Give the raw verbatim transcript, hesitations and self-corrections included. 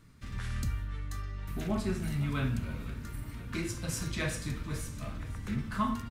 Well, what is an innuendo? It's a suggested whisper. You can't